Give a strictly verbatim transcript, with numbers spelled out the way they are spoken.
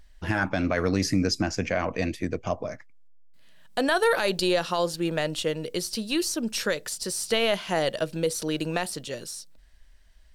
happen by releasing this message out into the public. Another idea Halsby mentioned is to use some tricks to stay ahead of misleading messages.